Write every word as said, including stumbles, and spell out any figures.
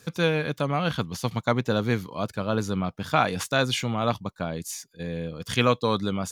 את, את המערכת. בסוף מכבי תל אביב, אוהד קרא לזה מהפכה, היא עשתה איזשהו מהלך בקיץ, התחילה אותו עוד למעשה